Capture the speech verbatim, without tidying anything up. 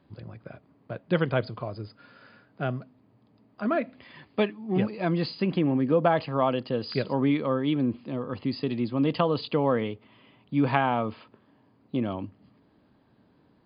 something like that. But different types of causes. Um, I might, but yeah. we, I'm just thinking when we go back to Herodotus, yes. or we, or even or Thucydides, when they tell the story, you have, you know,